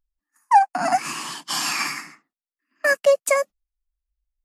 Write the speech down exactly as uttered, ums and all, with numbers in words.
負けちゃった。